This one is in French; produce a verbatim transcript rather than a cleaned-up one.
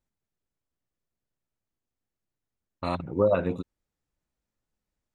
Ah, ouais, avec